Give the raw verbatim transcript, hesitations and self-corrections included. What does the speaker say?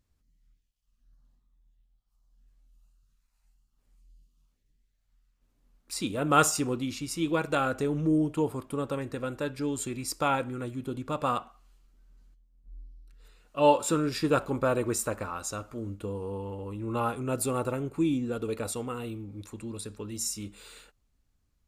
Sì, al massimo dici, sì, guardate, un mutuo fortunatamente vantaggioso, i risparmi, un aiuto di papà. Oh, sono riuscito a comprare questa casa, appunto, in una, in una zona tranquilla, dove casomai in futuro se volessi